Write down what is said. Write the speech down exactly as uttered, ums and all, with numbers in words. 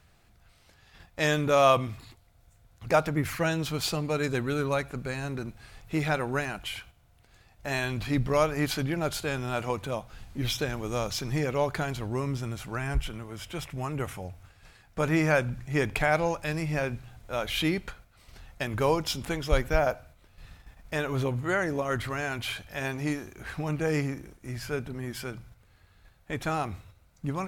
And um, got to be friends with somebody. They really liked the band, and he had a ranch. And he brought, he said, you're not staying in that hotel, you're staying with us. And he had all kinds of rooms in his ranch, and it was just wonderful. But he had he had cattle, and he had uh, sheep and goats and things like that. And it was a very large ranch. And he one day he, he said to me, he said, hey, Tom, you want